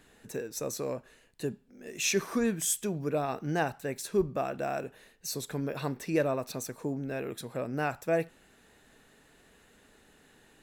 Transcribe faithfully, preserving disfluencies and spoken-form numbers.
Alltså typ tjugosju stora nätverkshubbar där som ska hantera alla transaktioner och liksom själva nätverk.